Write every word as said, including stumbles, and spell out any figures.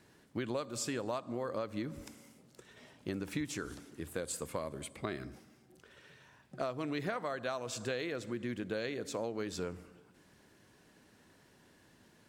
We'd love to see a lot more of you in the future, if that's the Father's plan. Uh, when we have our Dallas Day, as we do today, it's always a